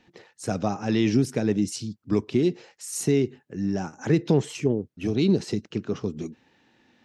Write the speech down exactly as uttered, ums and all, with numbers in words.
Ça va aller jusqu'à la vessie bloquée. C'est la rétention d'urine, c'est quelque chose de